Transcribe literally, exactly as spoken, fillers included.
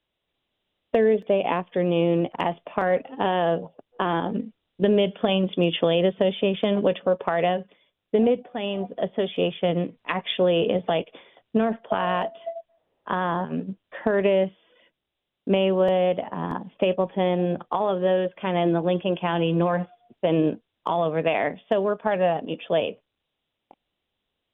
Thursday afternoon as part of um, the Mid-Plains Mutual Aid Association, which we're part of. The Mid-Plains Association actually is like North Platte, um, Curtis, Maywood, uh, Stapleton, all of those kind of in the Lincoln County, North and all over there. So we're part of that mutual aid.